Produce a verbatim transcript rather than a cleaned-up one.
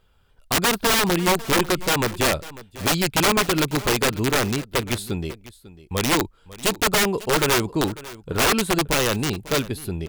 అగర్తలా మరియు కోల్కతా మధ్య వెయ్యి కిలోమీటర్లకు పైగా దూరాన్ని తగ్గిస్తుంది మరియు చిట్టగాంగ్ ఓడరేవుకు రైలు సదుపాయాన్ని కల్పిస్తుంది.